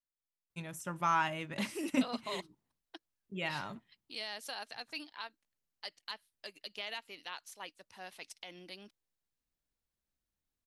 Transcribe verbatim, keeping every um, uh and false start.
you know, survive. Oh. Yeah. Yeah. So I, th I think I, I, I, again, I think that's like the perfect ending.